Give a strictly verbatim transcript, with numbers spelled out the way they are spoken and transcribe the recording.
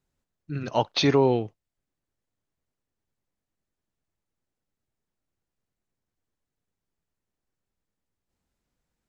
음, 억지로,